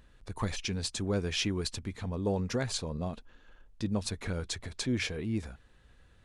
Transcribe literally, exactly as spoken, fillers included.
The question as to whether she was to become a laundress or not did not occur to Katusha either.